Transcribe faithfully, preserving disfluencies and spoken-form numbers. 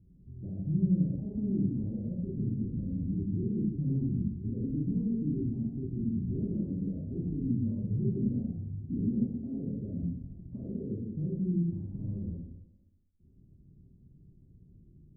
Daher Alkoholfreie Erfrischungsgetränke mit wenig Kalorien werden besonders für Geschmacksrichtung in Cola und der fruchtigen Sorte Holunder. Limo war gestern. Heute ist Tasty Fassbrause.